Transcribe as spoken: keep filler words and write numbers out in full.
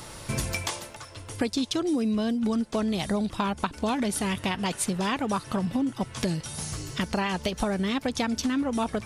ប្រជាជន មួយម៉ឺនបួនពាន់ នាក់រងផលប៉ះពាល់ដោយសារការដាច់សេវារបស់ក្រុមហ៊ុន Optus អត្រាអតិផរណាប្រចាំឆ្នាំរបស់